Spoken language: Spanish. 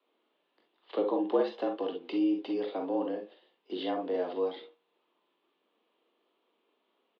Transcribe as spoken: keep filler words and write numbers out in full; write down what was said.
Fue compuesta por Dee Dee Ramone y Jean Beauvoir.